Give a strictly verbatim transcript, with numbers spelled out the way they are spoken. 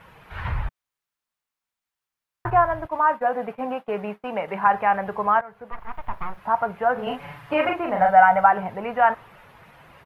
के आनंद कुमार जल्द दिखेंगे केबीसी में। बिहार के आनंद कुमार और सुब्रत संस्थापक जल्द ही केबीसी में नजर आने वाले हैं। मिली जानकारी